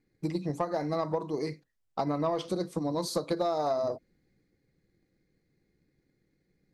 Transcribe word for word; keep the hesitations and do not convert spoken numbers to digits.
دي ليك مفاجأة ان انا برضو ايه، انا ناوي اشترك في منصة كده